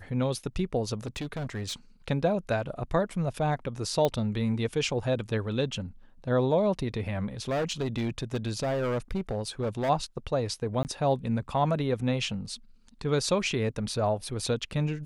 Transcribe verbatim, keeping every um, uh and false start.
who knows the peoples of the two countries, can doubt that, apart from the fact of the Sultan being the official head of their religion, their loyalty to him is largely due to the desire of peoples who have lost the place they once held in the comity of nations, to associate themselves with such kindred